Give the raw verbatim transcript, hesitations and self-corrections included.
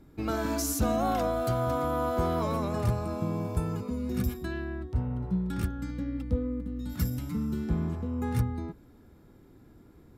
My soul.